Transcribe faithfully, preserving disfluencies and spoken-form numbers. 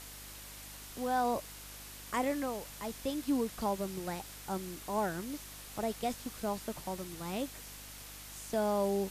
well, I don't know. I think you would call them le um arms, but I guess you could also call them legs. So